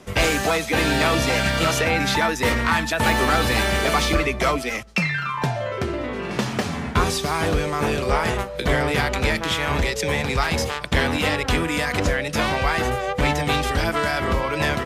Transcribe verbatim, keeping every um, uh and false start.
Hey, boys good and he knows it. He don't say it, he shows it. I'm just like the DeRozan. If I shoot it, it goes in. I spy with my little light. A girly I can get cause she don't get too many likes. A curly headed cutie I can turn into my wife. Wait to mean forever, ever, old and never.